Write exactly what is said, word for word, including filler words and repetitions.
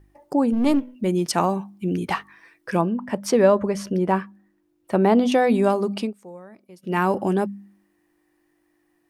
찾고 있는 매니저입니다. 그럼 같이 외워보겠습니다. The manager you are looking for is now on a